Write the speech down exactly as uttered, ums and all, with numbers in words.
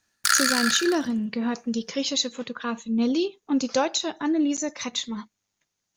Zu seinen Schülerinnen gehörten die griechische Fotografin Nelly und die deutsche Anneliese Kretschmer.